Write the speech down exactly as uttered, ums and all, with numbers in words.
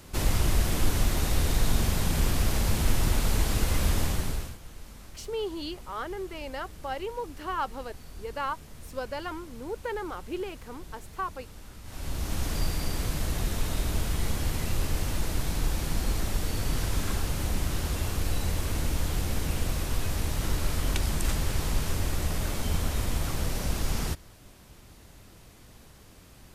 लक्ष्मीः आनन्देन परिमुग्धा अभवत् यदा स्वदलं नूतनम् अभिलेखम् अस्थापयत्।